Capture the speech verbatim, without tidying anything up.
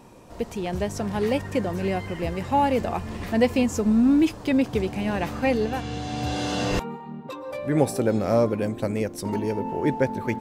beteende som har lett till de miljöproblem vi har idag. Men det finns så mycket, mycket vi kan göra själva. Vi måste lämna över den planet som vi lever på i ett bättre skick.